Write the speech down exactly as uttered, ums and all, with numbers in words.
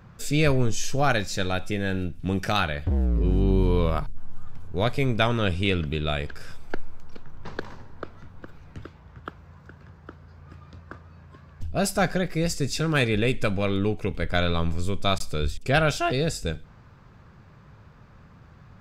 Fie un șoarece la tine în mâncare. Uh. Walking down a hill be like. Asta cred că este cel mai relatable lucru pe care l-am văzut astăzi. Chiar așa este.